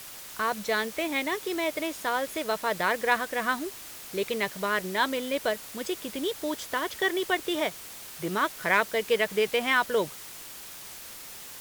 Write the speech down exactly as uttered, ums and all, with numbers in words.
आप जानते हैं ना कि मैं इतने साल से वफादार ग्राहक रहा हूँ, लेकिन अखबार न मिलने पर मुझे कितनी पूछताछ करनी पड़ती है। दिमाग खराब करके रख देते हैं आप लोग।